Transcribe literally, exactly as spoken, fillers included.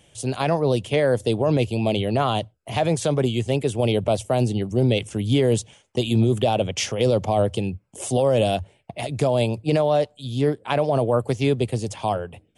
and I don't really care if they were making money or not, having somebody you think is one of your best friends and your roommate for years that you moved out of a trailer park in Florida going, you know what, you're, I don't want to work with you because it's hard.